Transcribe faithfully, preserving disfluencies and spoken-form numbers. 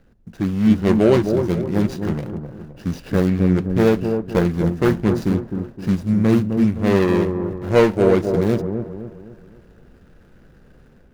to use her voice as an instrument. She's changing the pitch, changing the frequency. She's making her her voice an instrument.